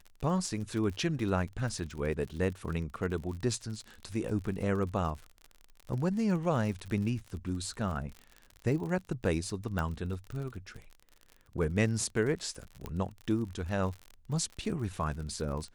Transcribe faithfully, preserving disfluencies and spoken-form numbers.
passing through a chimney-like passageway that led for an incredible distance to the open air above. And when they arrived beneath the blue sky, they were at the base of the mountain of purgatory, where men's spirits that were not doomed to hell must purify themselves